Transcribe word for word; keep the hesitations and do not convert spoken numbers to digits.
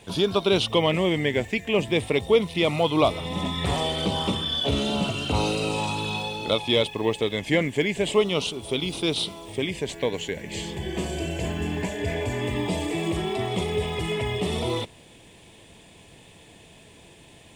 ciento tres coma nueve megaciclos de frecuencia modulada. Gracias por vuestra atención. Felices sueños, felices, felices todos seáis.